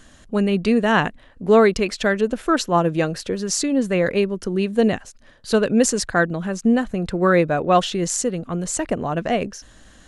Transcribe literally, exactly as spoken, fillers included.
When they do that, Glory takes charge of the first lot of youngsters as soon as they are able to leave the nest, so that Missus Cardinal has nothing to worry about while she is sitting on the second lot of eggs.